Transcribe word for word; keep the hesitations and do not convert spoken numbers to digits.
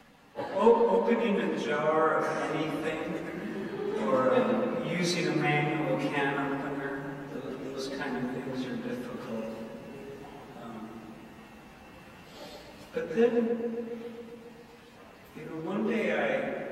Opening a jar of anything, or uh, using a manual can opener, those kind of things are difficult. Um, but then, you know, one day I